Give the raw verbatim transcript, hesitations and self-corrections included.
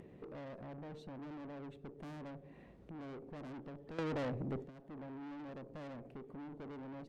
eh, adesso andiamo a rispettare le quarantotto ore dettate dall'Unione Europea, che comunque devono essere